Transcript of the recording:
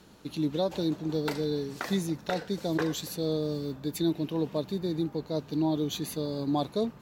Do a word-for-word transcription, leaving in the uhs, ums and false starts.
Echilibrată din punct de vedere fizic, tactic, am reușit să deținem controlul partidei, din păcate nu am reușit să marcăm.